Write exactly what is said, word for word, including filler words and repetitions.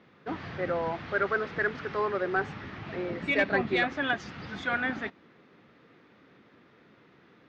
¿no? Pero, pero bueno, esperemos que todo lo demás eh, sea tranquilo. ¿Tiene confianza en las instituciones de